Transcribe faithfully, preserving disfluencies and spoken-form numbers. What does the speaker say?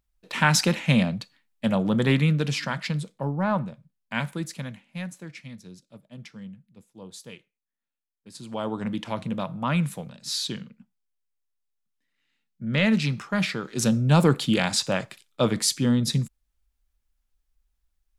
the task at hand and eliminating the distractions around them, athletes can enhance their chances of entering the flow state. This is why we're going to be talking about mindfulness soon. Managing pressure is another key aspect of experiencing